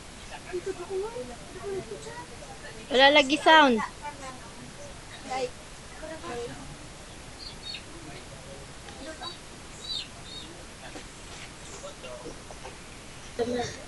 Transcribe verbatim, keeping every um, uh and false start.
Wala lagi sound.